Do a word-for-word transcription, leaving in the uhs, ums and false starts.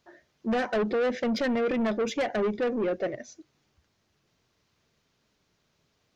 da autodefentsa neurri nagusia adituek diotenez.